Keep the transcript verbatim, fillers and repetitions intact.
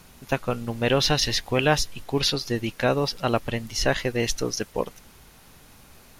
Cuenta con numerosas escuelas y cursos dedicados al aprendizaje de estos deportes.